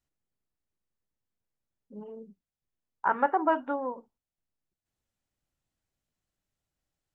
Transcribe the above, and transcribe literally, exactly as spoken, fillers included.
مم. عامة برضو.